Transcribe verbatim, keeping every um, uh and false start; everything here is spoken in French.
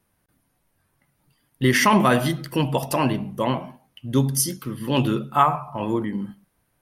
Les chambres à vide comportant les bancs d'optique vont de à en volume.